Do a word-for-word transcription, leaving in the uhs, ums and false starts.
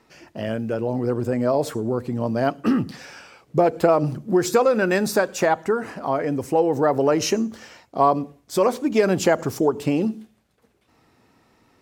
And along with everything else, we're working on that. But um, we're still in an inset chapter uh, in the flow of Revelation. Um, so let's begin in chapter fourteen.